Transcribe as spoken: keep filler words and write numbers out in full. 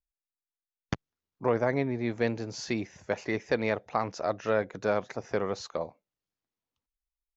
Roedd angen iddi fynd yn syth, felly aethon ni â'r plant adref gyda'r llythyr o'r ysgol.